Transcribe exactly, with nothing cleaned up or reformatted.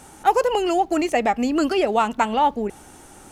เอาก็ถ้ามึงรู้ว่ากูนิสัยแบบนี้มึงก็อย่าวางตังล่อกู